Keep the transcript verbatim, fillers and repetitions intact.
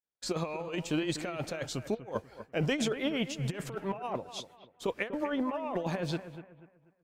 the hole, each of these contacts the floor. And these are each different models. So every model has a